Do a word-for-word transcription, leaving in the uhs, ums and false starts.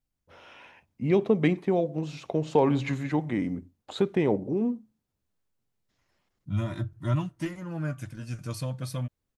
E eu também tenho alguns consoles de videogame. Você tem algum? Não, eu eu não tenho no momento, acredita? Eu sou uma pessoa